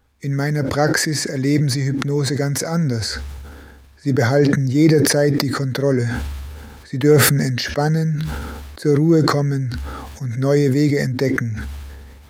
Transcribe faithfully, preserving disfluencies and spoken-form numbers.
In meiner Praxis erleben Sie Hypnose ganz anders. Sie behalten jederzeit die Kontrolle. Sie dürfen entspannen, zur Ruhe kommen und neue Wege entdecken.